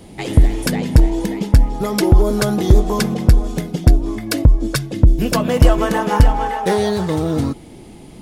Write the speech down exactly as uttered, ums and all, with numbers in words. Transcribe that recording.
Number one on the album. Hey,